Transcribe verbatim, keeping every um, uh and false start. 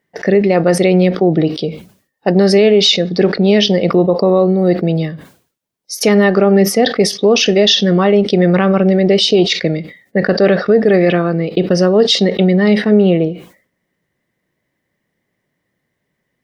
открыт для обозрения публики. Одно зрелище вдруг нежно и глубоко волнует меня. Стены огромной церкви сплошь увешаны маленькими мраморными дощечками, на которых выгравированы и позолочены имена и фамилии.